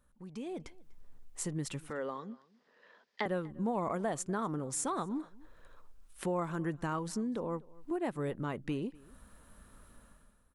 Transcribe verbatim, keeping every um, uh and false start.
"We did," said Mister Furlong, "at a more or less nominal sum, four hundred thousand or whatever it might be."